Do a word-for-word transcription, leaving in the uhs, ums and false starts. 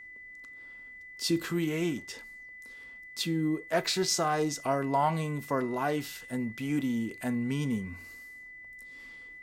to create, to exercise our longing for life and beauty and meaning.